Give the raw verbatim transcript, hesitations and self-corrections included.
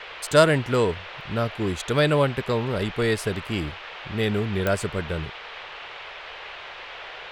రెస్టారెంట్లో నాకు ఇష్టమైన వంటకం అయిపోయేసరికి నేను నిరాశపడ్డాను.